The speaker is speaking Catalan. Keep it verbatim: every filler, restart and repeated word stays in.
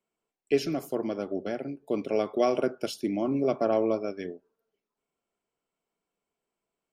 És una forma de govern contra la qual rep testimoni la paraula de Déu.